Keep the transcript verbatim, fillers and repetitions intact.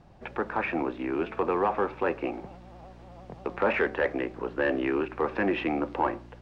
Percussion was used for the rougher flaking. The pressure technique was then used for finishing the point.